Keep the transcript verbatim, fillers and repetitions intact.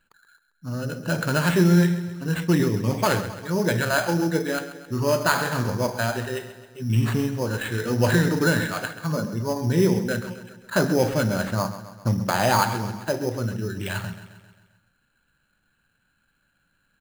呃，他可能还是因为可能是不是有文化的问题，因为我感觉来欧洲这边，比如说大街上广告牌啊这些明星或者是我甚至都不认识啊，但是他们比如说没有那种太过分的像很白啊这种太过分的就是脸很